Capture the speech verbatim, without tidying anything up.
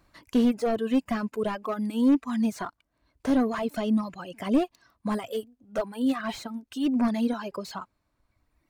केही जरुरी काम पुरा गर्नै पर्नेछ, तर वाइफाई नभएकाले मलाई एकदमै आशङ्कित बनाइरहेको छ।